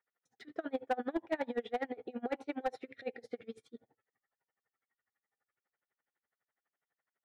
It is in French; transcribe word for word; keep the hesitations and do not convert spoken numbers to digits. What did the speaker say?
tout en étant non cariogène et moitié moins sucré que celui-ci.